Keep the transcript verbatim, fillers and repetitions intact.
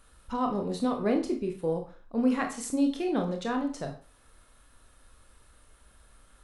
apartment was not rented before and we had to sneak in on the janitor.